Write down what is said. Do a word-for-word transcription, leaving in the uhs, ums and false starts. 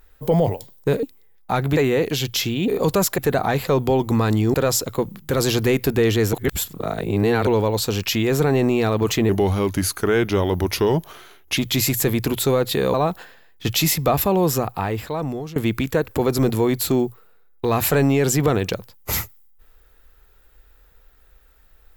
pomohlo. Ak by je, že či, otázka teda Eichel bol k Maniu, teraz, ako, teraz je, že day to day, že je aj neargulovalo sa, že či je zranený, alebo či ne... Bol healthy scratch, alebo čo? Či, či si chce vytrucovať, že či si Buffalo za Eichla môže vypýtať, povedzme, dvojicu Lafreniere-Zibanejad.